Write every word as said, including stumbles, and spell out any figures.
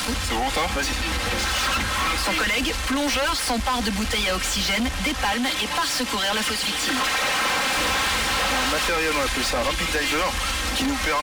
C'est bon, toi ? Vas-y. Son collègue, plongeur, s'empare de bouteilles à oxygène, des palmes et part secourir la fausse victime. Un matériel, on appelle ça un rapid diver, qui nous permet